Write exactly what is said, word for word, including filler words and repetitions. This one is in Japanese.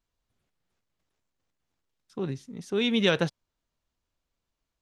そうですね。そういう意味で私